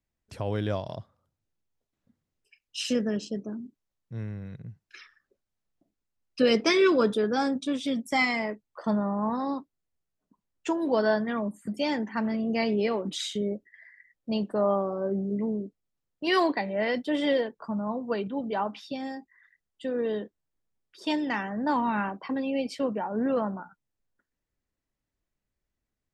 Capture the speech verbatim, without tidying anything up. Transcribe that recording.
调味料啊。是的，是的。嗯，对，但是我觉得就是在可能中国的那种福建，他们应该也有吃那个鱼露，因为我感觉就是可能纬度比较偏，就是偏南的话，他们因为气候比较热嘛。